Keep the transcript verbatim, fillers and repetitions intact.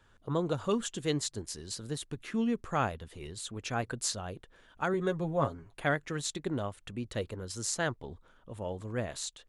Among a host of instances of this peculiar pride of his which I could cite, I remember one, characteristic enough to be taken as the sample of all the rest.